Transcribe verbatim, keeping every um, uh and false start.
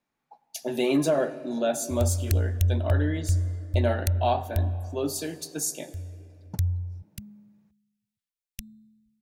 Veins are less muscular than arteries and are often closer to the skin.